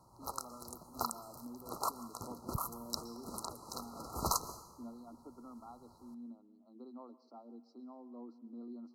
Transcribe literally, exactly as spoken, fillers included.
Magazine and, and getting all excited, seeing all those millions